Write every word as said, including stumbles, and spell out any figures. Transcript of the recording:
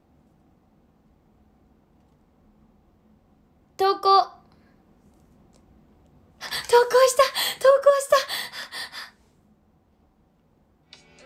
投稿投稿した投稿した